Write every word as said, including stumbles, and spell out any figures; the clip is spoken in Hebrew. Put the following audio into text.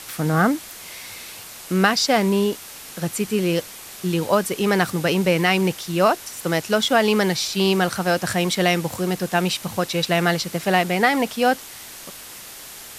אופנוע. מה שאני רציתי לראות זה אם אנחנו באים בעיניים נקיות, זאת אומרת, לא שואלים אנשים על חוויות החיים שלהם, בוחרים את אותם משפחות שיש להם מה לשתף אליי, בעיניים נקיות,